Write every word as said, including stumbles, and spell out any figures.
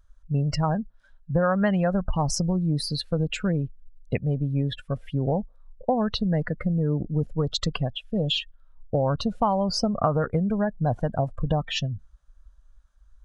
Meantime, there are many other possible uses for the tree. It may be used for fuel, or to make a canoe with which to catch fish, or to follow some other indirect method of production.